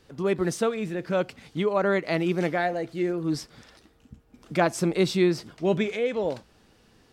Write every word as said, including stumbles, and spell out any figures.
Blue Apron is so easy to cook. You order it, and even a guy like you who's got some issues will be able